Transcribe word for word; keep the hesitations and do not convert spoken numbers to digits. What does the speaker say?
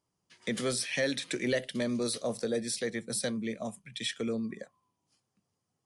It was held to elect members of the Legislative Assembly of British Columbia.